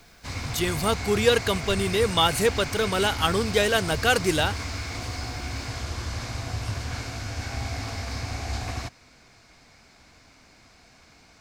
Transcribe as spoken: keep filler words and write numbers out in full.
जेव्हा कुरिअर कंपनीने माझे पत्र मला आणून द्यायला नकार दिला